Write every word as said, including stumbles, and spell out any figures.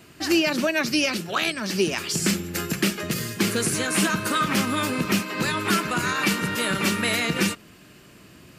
Buenos días, buenos días, buenos días.